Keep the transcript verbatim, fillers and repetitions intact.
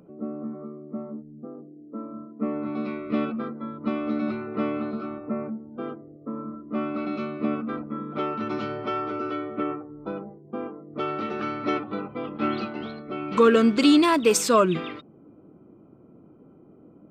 Golondrina de sol.